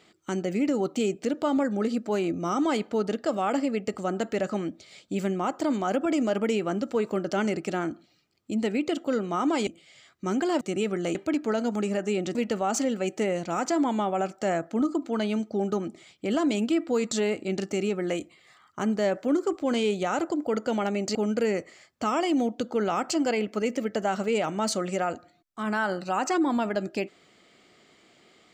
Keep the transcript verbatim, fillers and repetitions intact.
அந்த வீடு ஒத்தியை திருப்பாமல் முழுகி போய் மாமா இப்போதிருக்க வாடகை வீட்டுக்கு வந்த பிறகும் இவன் மாத்திரம் மறுபடி மறுபடி வந்து போய் கொண்டுதான் இருக்கிறான். இந்த வீட்டிற்குள் மாமா மங்களா தெரியவில்லை, எப்படி புழங்க முடிகிறது என்று வீட்டு வாசலில் வைத்து ராஜா மாமா வளர்த்த புணுகு பூனையும் கூண்டும் எல்லாம் எங்கே போயிற்று என்று தெரியவில்லை. அந்த புணுகு பூனையை யாருக்கும் கொடுக்க மனமின்றி கொன்று தாளை மூட்டுக்குள் ஆற்றங்கரையில் புதைத்து விட்டதாகவே அம்மா சொல்கிறாள். ஆனால் ராஜா மாமாவிடம் கேட்